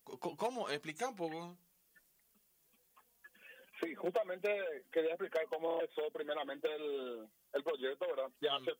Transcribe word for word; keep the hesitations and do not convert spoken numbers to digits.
¿Cómo? Explica un poco. Sí, justamente quería explicar cómo empezó primeramente el, el proyecto, ¿verdad? Ya mm. hace